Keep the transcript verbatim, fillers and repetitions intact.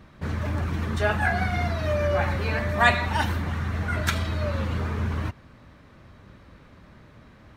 Jump right here, right.